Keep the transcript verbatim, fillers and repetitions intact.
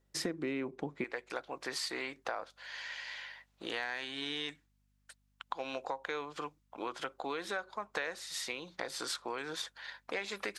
perceber o porquê daquilo acontecer e tal. E aí, como qualquer outro, outra coisa, acontece sim, essas coisas. E a gente tem que